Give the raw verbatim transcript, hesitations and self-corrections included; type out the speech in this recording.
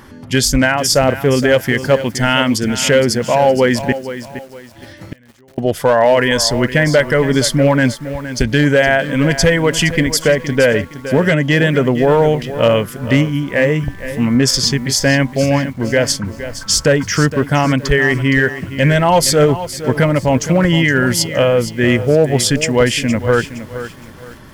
just an outside of Philadelphia a couple of times, and the shows have always been enjoyable for our audience. So we came back over this morning to do that. And let me tell you what you can expect today. We're going to get into the world of D E A from a Mississippi standpoint. We've got some state trooper commentary here. And then also, we're coming up on twenty years of the horrible situation of Hurricane